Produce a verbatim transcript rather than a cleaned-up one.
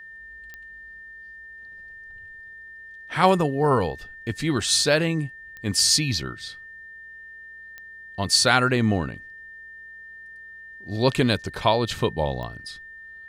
How in the world, if you were sitting in Caesars on Saturday morning, looking at the college football lines,